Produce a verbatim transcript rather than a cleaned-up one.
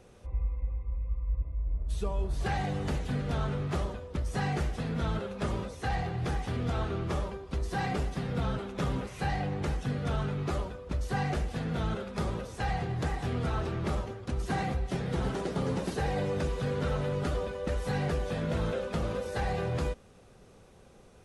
So say Geronimo, say Geronimo, say Geronimo, say Geronimo, say Geronimo, say Geronimo, say Geronimo, say Geronimo, say Geronimo, say Geronimo, say.